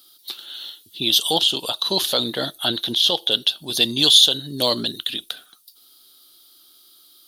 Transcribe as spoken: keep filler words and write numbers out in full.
He is also a co-founder and consultant with the Nielsen Norman Group.